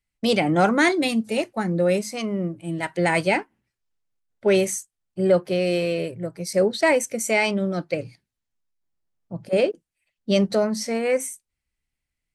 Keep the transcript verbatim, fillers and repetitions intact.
Mira, normalmente cuando es en, en la playa, pues lo que, lo que se usa es que sea en un hotel, ¿ok? Y entonces